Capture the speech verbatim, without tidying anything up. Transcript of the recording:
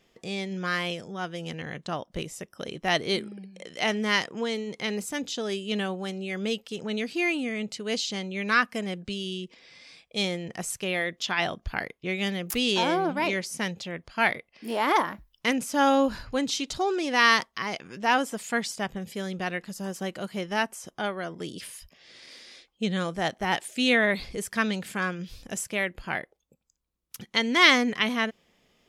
in my loving inner adult, basically, that it, mm. and that when, and essentially, you know, when you're making, when you're hearing your intuition, you're not going to be in a scared child part. You're going to be oh, in right. your centered part. Yeah. And so when she told me that, I, that was the first step in feeling better, because I was like, okay, that's a relief, you know, that that fear is coming from a scared part. And then I had